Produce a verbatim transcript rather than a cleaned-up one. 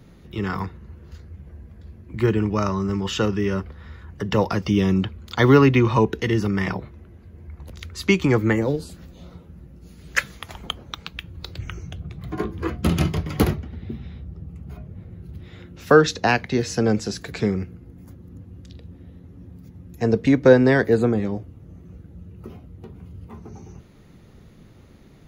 you know, good and well, and then we'll show the uh, adult at the end. I really do hope it is a male. Speaking of males, first Actias sinensis cocoon. And the pupa in there is a male.